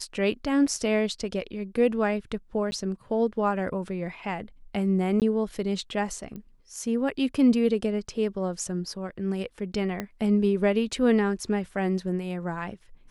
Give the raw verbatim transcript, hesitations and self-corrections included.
straight downstairs to get your good wife to pour some cold water over your head, and then you will finish dressing. See what you can do to get a table of some sort and lay it for dinner, and be ready to announce my friends when they arrive.